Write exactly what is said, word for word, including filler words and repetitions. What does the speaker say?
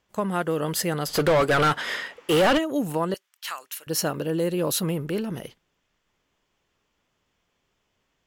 kom här då de senaste dagarna. Är det ovanligt kallt för december eller är det jag som inbillar mig?